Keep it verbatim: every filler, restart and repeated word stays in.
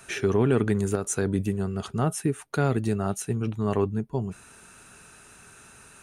роль Организации Объединенных Наций в координации международной помощи.